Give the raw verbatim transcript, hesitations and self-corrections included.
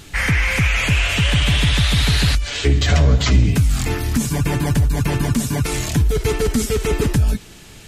Fatality.